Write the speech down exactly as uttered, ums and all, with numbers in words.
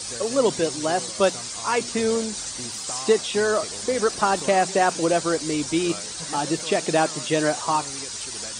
a little bit less, but iTunes, Stitcher, favorite podcast app, whatever it may be, uh, just check it out, Degenerate Hawk